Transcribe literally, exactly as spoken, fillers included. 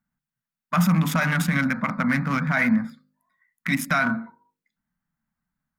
Pasan dos años en el departamento de Haines, Cristal.